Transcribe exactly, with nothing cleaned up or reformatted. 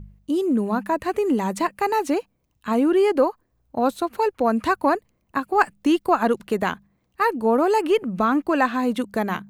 ᱤᱧ ᱱᱚᱶᱟ ᱠᱟᱛᱷᱟ ᱛᱮᱧ ᱞᱟᱡᱟᱜ ᱠᱟᱱᱟ ᱡᱮ ᱟᱹᱭᱩᱨᱤᱭᱟᱹ ᱫᱚ ᱚᱥᱚᱯᱷᱚᱞ ᱯᱚᱱᱛᱷᱟ ᱠᱷᱚᱱ ᱟᱠᱚᱣᱟᱜ ᱛᱤ ᱠᱚ ᱟᱹᱨᱩᱵ ᱠᱮᱫᱟ ᱟᱨ ᱜᱚᱲᱚ ᱞᱟᱹᱜᱤᱫ ᱵᱟᱝ ᱠᱚ ᱞᱟᱦᱟ ᱦᱤᱡᱩᱜ ᱠᱟᱱᱟ ᱾